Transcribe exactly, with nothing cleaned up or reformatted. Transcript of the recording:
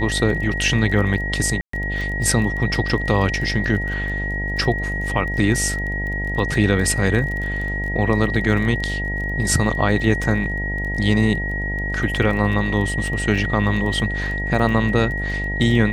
olursa yurt dışında görmek kesin insan ufkunu çok çok daha açıyor. Çünkü çok farklıyız batıyla vesaire. Oraları da görmek insana ayrıyeten yeni kültürel anlamda olsun, sosyolojik anlamda olsun her anlamda iyi yön